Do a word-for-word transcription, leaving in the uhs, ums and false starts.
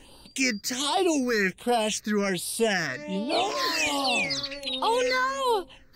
tidal wave crashed through our set, you know? Oh no!